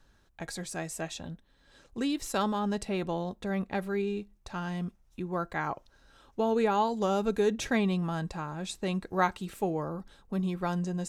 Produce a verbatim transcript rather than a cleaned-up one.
exercise session. Leave some on the table during every time you work out. While we all love a good training montage, think Rocky four when he runs in the